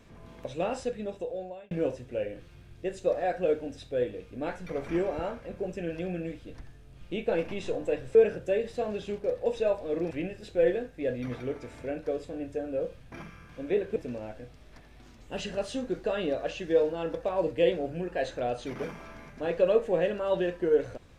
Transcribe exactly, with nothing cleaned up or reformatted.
Als laatste heb je nog de online multiplayer. Dit is wel erg leuk om te spelen. Je maakt een profiel aan en komt in een nieuw menuutje. Hier kan je kiezen om tegen vorige tegenstanders te zoeken of zelf een room vrienden te spelen via die mislukte friendcodes van Nintendo. En willekeur te maken. Als je gaat zoeken kan je, als je wil, naar een bepaalde game of moeilijkheidsgraad zoeken. Maar je kan ook voor helemaal willekeurig gaan.